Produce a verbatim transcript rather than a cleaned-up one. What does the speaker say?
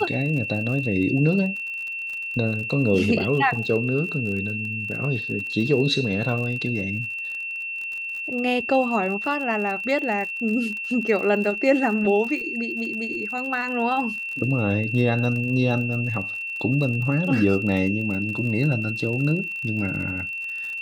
cái người ta nói về uống nước á. Nên có người thì bảo không cho uống nước, có người nên bảo thì chỉ cho uống sữa mẹ thôi, kiểu vậy. Nghe câu hỏi một phát là là biết là kiểu lần đầu tiên làm bố bị bị bị bị hoang mang đúng không? Đúng rồi, như anh anh như anh anh học cũng bên hóa bên dược này, nhưng mà anh cũng nghĩ là nên cho uống nước, nhưng mà